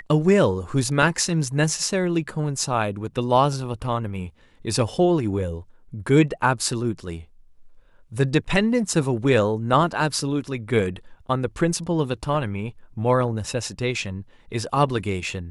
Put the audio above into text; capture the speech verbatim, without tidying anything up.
A will whose maxims necessarily coincide with the laws of autonomy is a holy will, good absolutely. The dependence of a will not absolutely good on the principle of autonomy, moral necessitation, is obligation.